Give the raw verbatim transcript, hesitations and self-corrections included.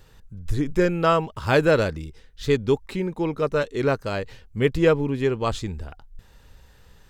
ধৃতের নাম হায়দার আলী। সে দক্ষিণ কলকাতা এলাকায় মেটিয়াবুরুজের বাসিন্দা